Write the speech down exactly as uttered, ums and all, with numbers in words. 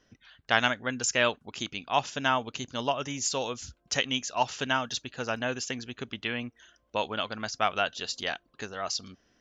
Dynamic render scale, we're keeping off for now. We're keeping a lot of these sort of techniques off for now, just because I know there's things we could be doing, but we're not going to mess about with that just yet, because there are some